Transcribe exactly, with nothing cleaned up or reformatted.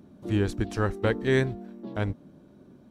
V S P drive back in and